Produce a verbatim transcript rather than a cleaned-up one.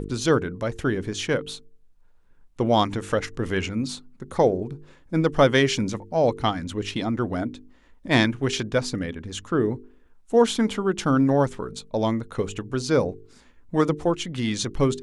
deserted by three of his ships. The want of fresh provisions, the cold, and the privations of all kinds which he underwent, and which had decimated his crew, forced him to return northwards along the coast of Brazil, where the Portuguese opposed